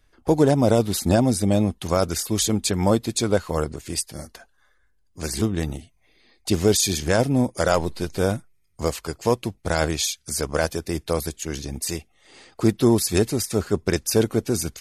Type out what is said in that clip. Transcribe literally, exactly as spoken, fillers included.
По-голяма радост няма за мен от това да слушам, че моите чада ходят в истината. Възлюблени, ти вършиш вярно работата в каквото правиш за братята и то за чужденци, които свидетелстваха пред църквата за